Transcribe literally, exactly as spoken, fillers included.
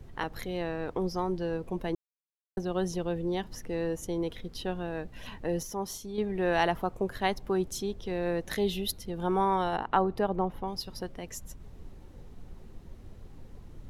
Après, heu, onze ans de compagnie, très heureuse d'y revenir parce que c'est une écriture, heu heu, sensible, heu, à la fois concrète, poétique, heu, très juste et vraiment, heu, à hauteur d'enfant sur ce texte.